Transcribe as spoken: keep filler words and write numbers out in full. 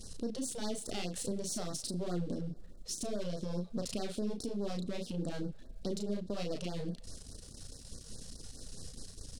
Put the sliced eggs in the sauce to warm them. Stir a little, but carefully to avoid breaking them, and do not boil again.